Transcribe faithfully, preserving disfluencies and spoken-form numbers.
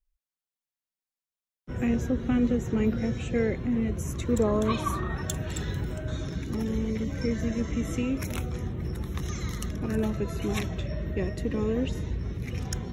I also found this Minecraft shirt and it's two dollars. And here's a U P C. I don't know if it's marked. Yeah, two dollars.